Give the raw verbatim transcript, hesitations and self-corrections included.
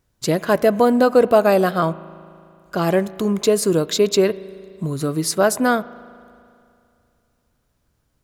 म्हजें खातें बंद करपाक आयलां हांव, कारण तुमचे सुरक्षेचेर म्हजो विस्वास ना.